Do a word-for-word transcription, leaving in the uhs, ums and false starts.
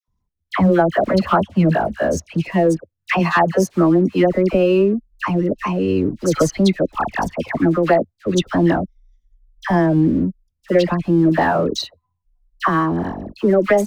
I love that we're talking about this because I had this moment the other day. I was, I was listening to a podcast. I can't remember what, which one though. Um, they're talking about, uh, you know, breast